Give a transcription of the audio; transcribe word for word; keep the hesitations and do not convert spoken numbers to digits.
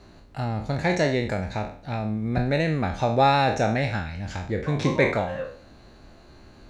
คนไข้ใจเย็นก่อนนะครับมันไม่ได้หมายความว่าจะไม่หายนะครับอย่าเพิ่งคิดไปก่อน